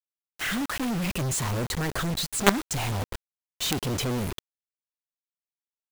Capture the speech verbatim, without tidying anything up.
How can I reconcile it to my conscience not to help? She continued.